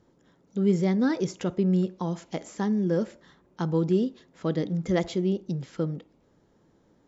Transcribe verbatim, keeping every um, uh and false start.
Louisiana IS dropping Me off At Sunlove Abode For The Intellectually Infirmed